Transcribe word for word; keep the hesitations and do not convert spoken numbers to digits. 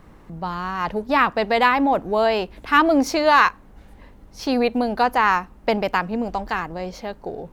บ้าทุกอย่างเป็นไปได้หมดเว้ยถ้ามึงเชื่อชีวิตมึงก็จะเป็นไปตามที่มึงต้องการเว้ยเชื่อกู